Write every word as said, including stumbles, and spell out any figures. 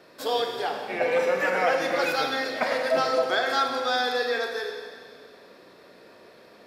सोच जा कदी कसम है एक नालों बहना मोबाइल है जेड़ा तेरे